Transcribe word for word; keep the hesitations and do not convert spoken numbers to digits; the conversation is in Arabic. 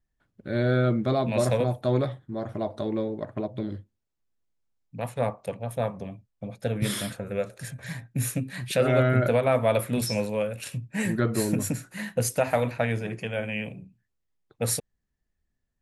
أه بلعب، بعرف ألعب مسارات. طاولة، بعرف ألعب طاولة وبعرف ألعب دومينو. بعرف ألعب طر بعرف ألعب دومنة، أنا محترف جدا خلي بالك. مش عايز أقول لك كنت أه بلعب على فلوس وأنا بس صغير. بجد والله. أستحي أقول حاجة زي كده يعني. بس